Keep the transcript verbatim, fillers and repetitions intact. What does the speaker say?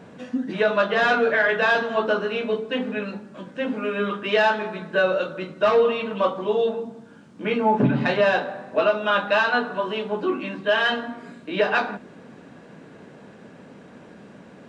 هي مجال إعداد وتدريب الطفل الطفل للقيام بالدور المطلوب منه في الحياة، ولما كانت وظيفة الإنسان هي أكبر